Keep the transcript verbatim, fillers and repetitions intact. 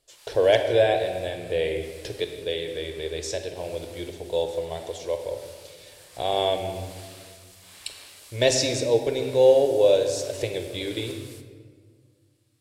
correct that, and then they took it, they, they, they, they sent it home with a beautiful goal from Marcos Rojo. Um, Messi's opening goal was a thing of beauty.